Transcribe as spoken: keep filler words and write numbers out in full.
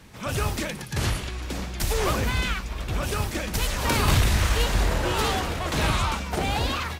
Hadouken! Hadouken!